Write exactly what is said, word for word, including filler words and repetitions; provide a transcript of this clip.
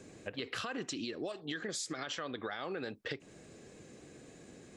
You cut it to eat it. What? You're going to smash it on the ground and then pick